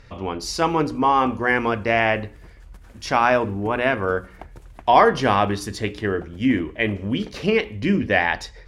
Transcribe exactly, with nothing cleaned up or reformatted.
Ones. Someone's mom, grandma, dad, child, whatever. Our job is to take care of you, and we can't do that